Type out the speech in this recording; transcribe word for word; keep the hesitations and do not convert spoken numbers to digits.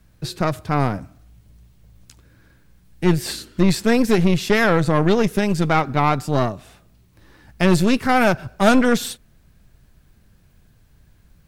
this tough time. It's, these things that he shares are really things about God's love. And as we kind of understand